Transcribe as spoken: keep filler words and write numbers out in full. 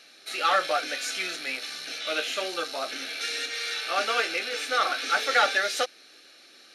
The R button, excuse me. Or the shoulder button. Oh, no, wait, maybe it's not. I forgot there was some...